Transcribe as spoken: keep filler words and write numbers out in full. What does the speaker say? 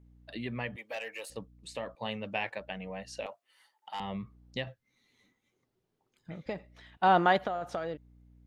it might be better just to start playing the backup anyway. So, um, yeah. Okay. Uh, my thoughts are that